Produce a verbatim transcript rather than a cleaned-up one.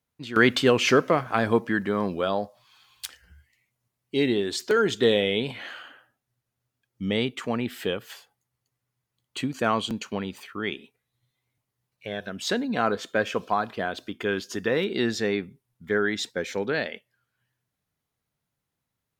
Your A T L Sherpa, I hope you're doing well. It is Thursday, May twenty-fifth, two thousand twenty-three. And I'm sending out a special podcast because today is a very special day.